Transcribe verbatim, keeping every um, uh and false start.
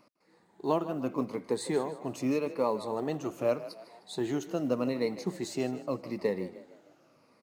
L'òrgan de contractació considera que els elements oferts s'ajusten de manera insuficient al criteri.